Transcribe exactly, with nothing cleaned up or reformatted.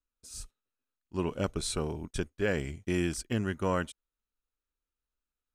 This little episode today is in regards